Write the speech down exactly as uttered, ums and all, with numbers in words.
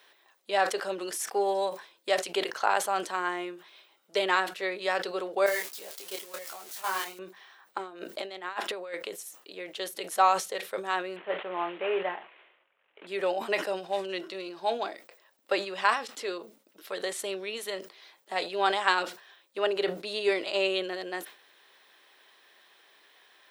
You have to come to school. You have to get to class on time. Then after, you have to go to work. You have to get to work on time. Um, and then after work, it's you're just exhausted from having such a long day that you don't want to come home to doing homework. But you have to for the same reason that you want to have, you want to get a B or an A, and then that's